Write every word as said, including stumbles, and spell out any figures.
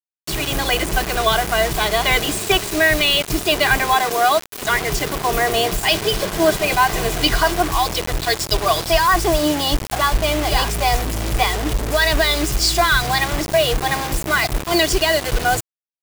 Reading the latest book in the Waterfire Saga. There are these six mermaids who save their underwater world. These aren't your typical mermaids. I think the coolest thing about them is we come from all different parts of the world. They all have something unique about them that yeah. makes them them. One of them's strong, one of them's brave, one of them's smart. When they're together, they're the most